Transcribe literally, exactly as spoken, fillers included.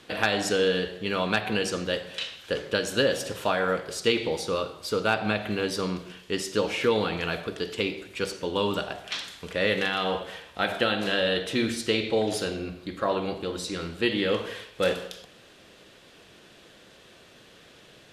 It has a, you know, a mechanism that, that does this to fire out the staple. So, so that mechanism is still showing, and I put the tape just below that. Okay, and now I've done uh, two staples, and you probably won't be able to see on the video, but